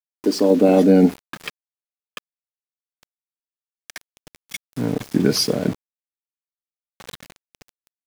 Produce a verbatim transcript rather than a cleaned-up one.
This all dialed in. Let's do this side.